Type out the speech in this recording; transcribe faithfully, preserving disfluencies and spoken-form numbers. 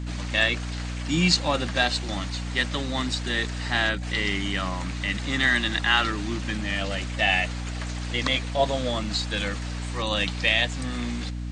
okay? These are the best ones. Get the ones that have a um, an inner and an outer loop in there like that. They make other ones that are for like bathrooms